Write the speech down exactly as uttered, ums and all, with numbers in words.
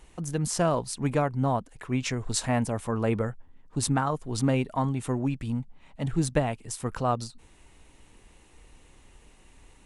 Gods themselves regard not a creature whose hands are for labor, whose mouth was made only for weeping, and whose back is for clubs.